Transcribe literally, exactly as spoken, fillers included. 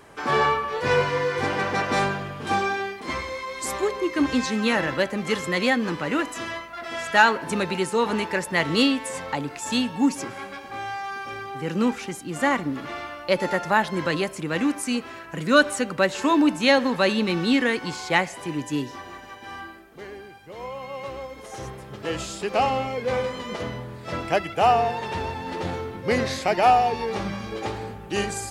Спутником инженера в этом дерзновенном полете стал демобилизованный красноармеец Алексей Гусев. Вернувшись из армии, этот отважный боец революции рвется к большому делу во имя мира и счастья людей. Мы верст не считаем, когда мы шагаем из